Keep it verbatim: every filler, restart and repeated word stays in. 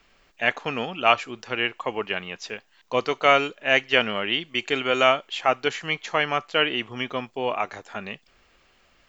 এখনও লাশ উদ্ধারের খবর জানিয়েছে। গতকাল এক জানুয়ারি বিকেলবেলা সাত দশমিক ছয় মাত্রার এই ভূমিকম্প আঘাত হানে।